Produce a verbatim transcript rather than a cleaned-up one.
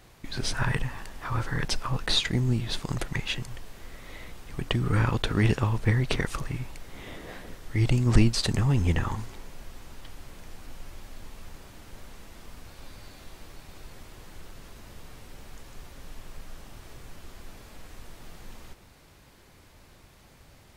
aside. However, it's all extremely useful information. You would do well to read it all very carefully. Reading leads to knowing, you know.